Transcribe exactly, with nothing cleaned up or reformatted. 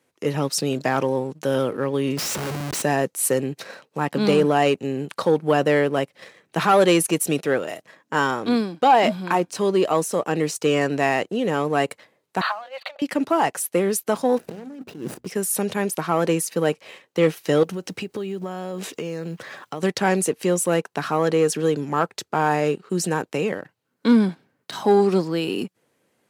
it helps me battle the early sunsets and lack of mm. daylight and cold weather. Like, the holidays gets me through it. Um, mm. But mm-hmm. I totally also understand that, you know, like, the holidays can be complex. There's the whole family piece, because sometimes the holidays feel like they're filled with the people you love, and other times it feels like the holiday is really marked by who's not there. Mm, totally.